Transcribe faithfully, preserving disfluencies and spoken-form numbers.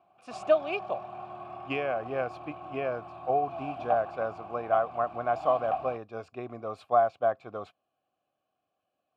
It's still lethal. Yeah, yeah, speak, yeah. It's old D-Jacks as of late. I when I saw that play, it just gave me those flashbacks to those